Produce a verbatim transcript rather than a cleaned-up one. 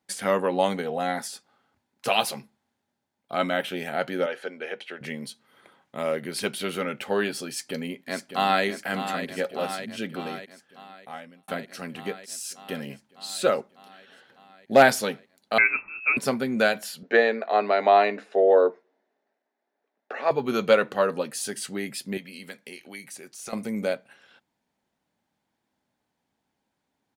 however long they last. It's awesome. I'm actually happy that I fit into hipster jeans. Because uh, hipsters are notoriously skinny, and skinny, I and am I trying to get less I, jiggly. I, I'm in fact trying to get skinny. So, lastly, uh, something that's been on my mind for probably the better part of like six weeks, maybe even eight weeks. It's something that